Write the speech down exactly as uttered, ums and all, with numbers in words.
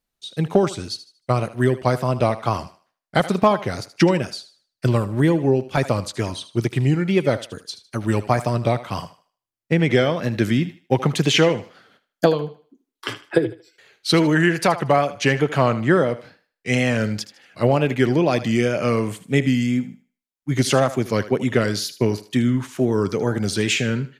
and courses found at real python dot com. After the podcast, join us and learn real-world Python skills with a community of experts at real python dot com. Hey, Miguel and David, welcome to the show. Hello. Hey. So we're here to talk about DjangoCon Europe, and I wanted to get a little idea of maybe we could start off with like what you guys both do for the organization